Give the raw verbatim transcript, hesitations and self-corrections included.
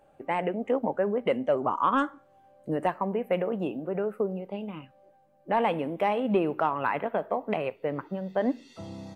Người ta đứng trước một cái quyết định từ bỏ, người ta không biết phải đối diện với đối phương như thế nào. Đó là những cái điều còn lại rất là tốt đẹp về mặt nhân tính.